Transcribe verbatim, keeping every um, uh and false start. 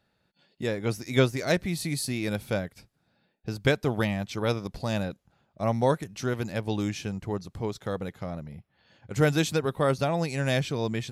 Yeah, it goes, it goes, the I P C C, in effect, has bet the ranch, or rather the planet, on a market-driven evolution towards a post-carbon economy. A transition that requires not only international emission